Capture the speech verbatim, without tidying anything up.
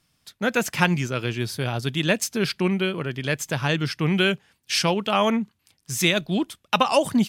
ne, das kann dieser Regisseur. Also die letzte Stunde oder die letzte halbe Stunde Showdown, sehr gut, aber auch nicht